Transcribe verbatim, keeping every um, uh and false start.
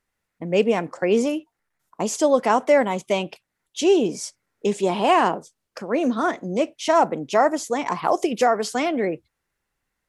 and maybe I'm crazy, I still look out there and I think, geez, if you have Kareem Hunt and Nick Chubb and Jarvis Land, a healthy Jarvis Landry,